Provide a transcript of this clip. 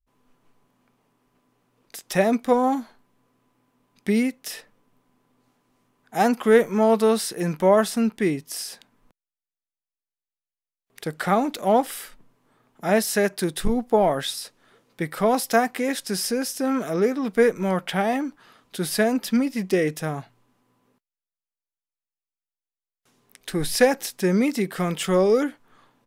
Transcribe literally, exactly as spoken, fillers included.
tempo, beat, and grid modus in bars and beats. The count off I set to two bars, because that gives the system a little bit more time to send MIDI data. To set the MIDI controller,